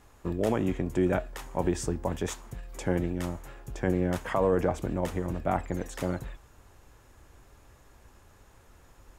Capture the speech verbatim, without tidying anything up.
warmer. You can do that obviously by just turning uh, turning a color adjustment knob here on the back, and it's going to